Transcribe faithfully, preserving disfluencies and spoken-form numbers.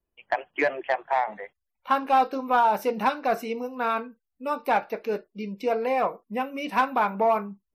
มีการเจือนแคมทางเด้ท่านกล่าวตื่มว่าเส้นทางกะสีเมืองนานนอกจากจะเกิดดินเจือนแล้วยังมีทางบางบอน